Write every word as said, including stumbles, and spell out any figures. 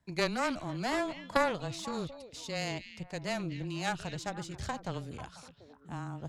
גנון אומר, כל רשות שתקדם בנייה חדשה בשטחה תרוויח.